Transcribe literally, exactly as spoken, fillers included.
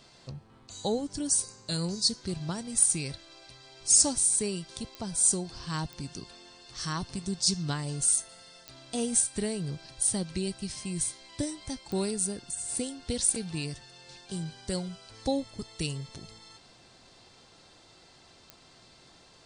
outros hão de permanecer. Só sei que passou rápido, rápido demais. É estranho saber que fiz tanta coisa sem perceber, em tão pouco tempo.